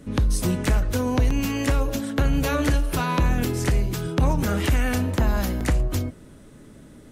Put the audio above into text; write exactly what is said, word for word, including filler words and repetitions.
Sneak out the window, undone the fire escape. Hold my hand tight.